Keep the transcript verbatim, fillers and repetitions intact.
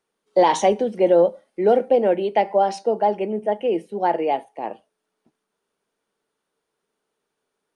Lasaituz gero, lorpen horietako asko gal genitzake izugarri azkar.